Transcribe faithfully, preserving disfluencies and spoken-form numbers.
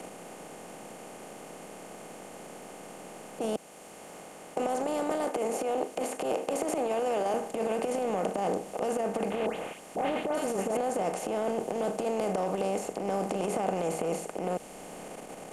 Y lo que más me llama la atención es que ese señor de verdad yo creo que es inmortal. O sea, porque hace todas sus escenas de acción, no tiene dobles, no utiliza arneses, no